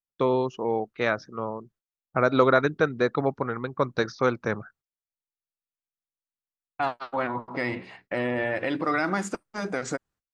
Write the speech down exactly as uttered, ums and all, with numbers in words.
datos o qué hace? No, para lograr entender cómo ponerme en contexto del tema. Ah, bueno, ok. Eh, el programa está de tercera